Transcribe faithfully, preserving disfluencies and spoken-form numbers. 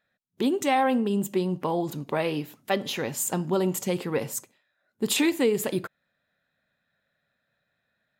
Being daring means being bold and brave, venturous and willing to take a risk. The truth is that you